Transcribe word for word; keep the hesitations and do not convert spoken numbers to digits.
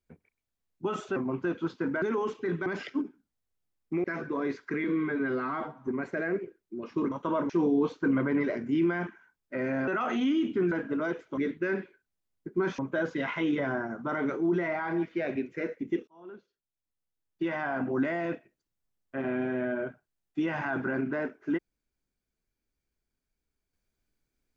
بص منطقه وسط البلد، نزلوا وسط البلد مشوا، ممكن تاخدوا ايس كريم من العبد مثلا، مشهور يعتبر مشوا وسط المباني القديمه. آه رايي تنزل دلوقتي جدا، تتمشى منطقه سياحيه درجه اولى يعني، فيها جنسيات كتير خالص، فيها مولات، آه فيها براندات